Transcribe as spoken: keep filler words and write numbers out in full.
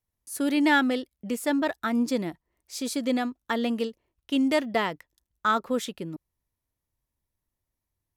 സുരിനാമിൽ December അഞ്ചിന് ശിശുദിനം അല്ലെങ്കിൽ കിൻഡർഡാഗ് ആഘോഷിക്കുന്നു.